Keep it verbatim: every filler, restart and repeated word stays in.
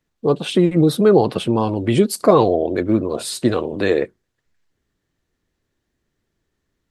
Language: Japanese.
私、娘も私もあの美術館を巡るのが好きなので、